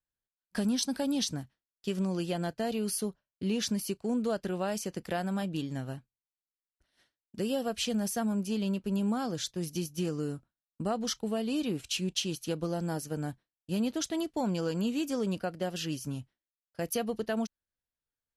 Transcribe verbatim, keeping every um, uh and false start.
«Конечно, конечно», — кивнула я нотариусу, лишь на секунду отрываясь от экрана мобильного. Да я вообще на самом деле не понимала, что здесь делаю. Бабушку Валерию, в чью честь я была названа, я не то что не помнила, не видела никогда в жизни. Хотя бы потому,